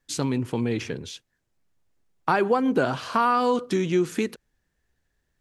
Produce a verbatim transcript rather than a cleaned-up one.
some informations. I wonder, how do you fit